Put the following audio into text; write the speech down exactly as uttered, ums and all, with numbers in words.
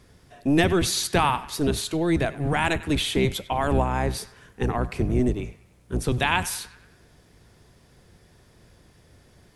never stops in a story that radically shapes our lives and our community. And so that's